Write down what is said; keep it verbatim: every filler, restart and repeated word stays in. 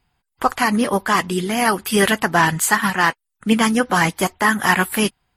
พวกท่านมีโอกาสดีแล้วที่รัฐบาลสหรัฐมีนโยบายจัดตั้งอาราเฟก